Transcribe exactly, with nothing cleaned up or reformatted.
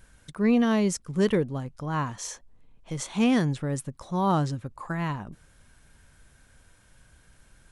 His green eyes glittered like glass. His hands were as the claws of a crab.